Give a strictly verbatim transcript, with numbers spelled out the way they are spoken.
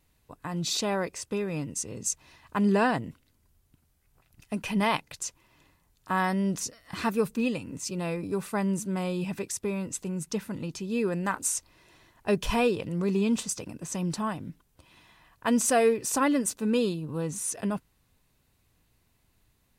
and share experiences and learn and connect and have your feelings. You know, your friends may have experienced things differently to you, and that's okay and really interesting at the same time. And so silence for me was an opportunity